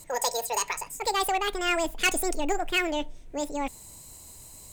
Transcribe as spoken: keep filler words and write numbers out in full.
We'll take you through that process. Okay guys, so we're back now with how to sync your Google Calendar with your